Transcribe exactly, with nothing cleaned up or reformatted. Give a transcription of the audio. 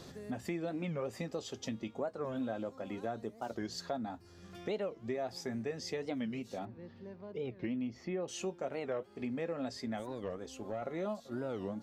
Nacido en mil novecientos ochenta y cuatro en la localidad de Pardes Janah, pero de ascendencia yemenita, que inició su carrera primero en la sinagoga de su barrio, luego en